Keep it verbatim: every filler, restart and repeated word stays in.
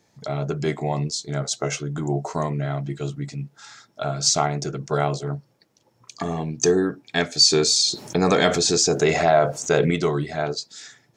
uh, the big ones, you know, especially Google Chrome now, because we can uh, sign into the browser. Um, their emphasis, another emphasis that they have, that Midori has,